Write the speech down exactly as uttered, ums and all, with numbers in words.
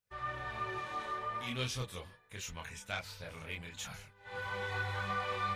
Y no es otro que su majestad el rey Melchor.